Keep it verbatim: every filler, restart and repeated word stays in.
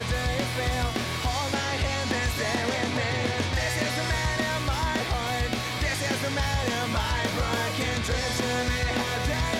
This is the man in my blood. Can't dream to me how day